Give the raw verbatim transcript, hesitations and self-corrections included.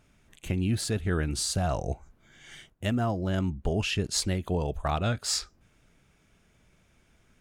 can you sit here and sell M L M bullshit snake oil products